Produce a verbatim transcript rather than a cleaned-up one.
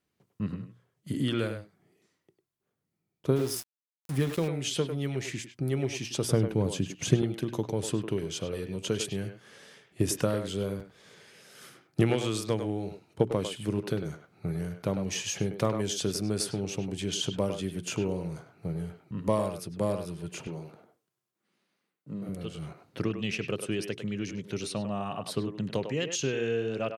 Mhm. I ile. To jest wielkiemu mistrzowi nie musisz, nie musisz czasami tłumaczyć. Przy nim tylko konsultujesz, ale jednocześnie jest tak, że nie możesz znowu popaść w rutynę. No nie? Tam musisz mieć, tam jeszcze zmysły muszą być jeszcze bardziej wyczulone. No nie? Bardzo, bardzo wyczulone. To trudniej się pracuje z takimi ludźmi, którzy są na absolutnym topie, czy raczej